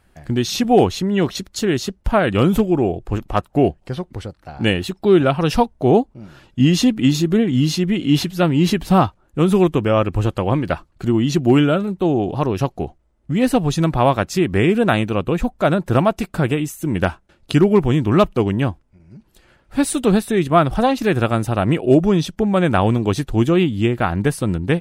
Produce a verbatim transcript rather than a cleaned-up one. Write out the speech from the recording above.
근데 십오, 십육, 십칠, 십팔 연속으로 보, 받고 계속 보셨다. 네, 십구 일 날 하루 쉬었고 음. 이십, 이십일, 이십이, 이십삼, 이십사 연속으로 또 매화를 보셨다고 합니다. 그리고 이십오 일 날은 또 하루 쉬었고 위에서 보시는 바와 같이 매일은 아니더라도 효과는 드라마틱하게 있습니다. 기록을 보니 놀랍더군요. 횟수도 횟수이지만 화장실에 들어간 사람이 오 분, 십 분 만에 나오는 것이 도저히 이해가 안 됐었는데